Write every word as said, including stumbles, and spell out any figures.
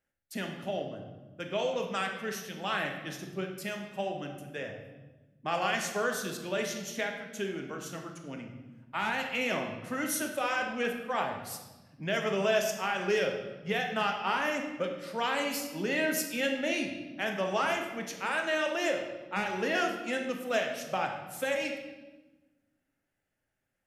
Tim Coleman. The goal of my Christian life is to put Tim Coleman to death. My last verse is Galatians chapter two and verse number twenty. I am crucified with Christ. Nevertheless I live. Yet not I, but Christ lives in me. And the life which I now live, I live in the flesh by faith